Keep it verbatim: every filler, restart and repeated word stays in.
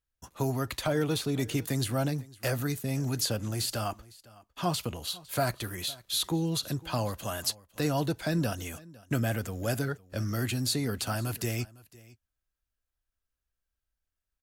who work tirelessly to keep things running, everything would suddenly stop. Hospitals, factories, schools, and power plants, they all depend on you, no matter the weather, emergency, or time of day.